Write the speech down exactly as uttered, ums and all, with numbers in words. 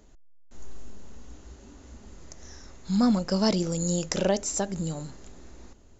мама говорила не играть с огнем